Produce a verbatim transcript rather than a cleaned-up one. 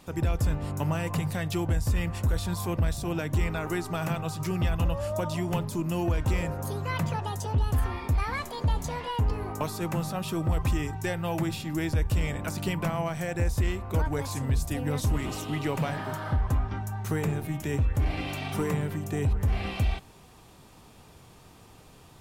I be doubting, Mama I can kind Job and sing. Questions filled my soul again. I raised my hand, also Junior, no no. What do you want to know again? Or say when some show one pay, then always she raised a cane. As he came down, I heard her say, God works in mysterious ways. Read your Bible, pray every day, pray every day.